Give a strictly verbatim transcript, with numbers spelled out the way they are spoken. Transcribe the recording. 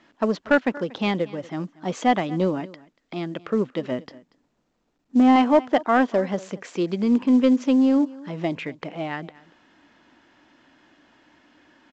I was perfectly candid with him. I said I knew it, and approved of it. "May I hope that Arthur has succeeded in convincing you?" I ventured to add.